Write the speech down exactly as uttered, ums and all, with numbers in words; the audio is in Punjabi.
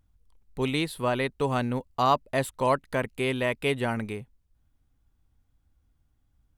ਪੁਲੀਸ ਵਾਲੇ ਤੁਹਾਨੂੰ ਆਪ ਐਸਕੌਰਟ ਕਰਕੇ ਲੈ ਕੇ ਜਾਣਗੇ.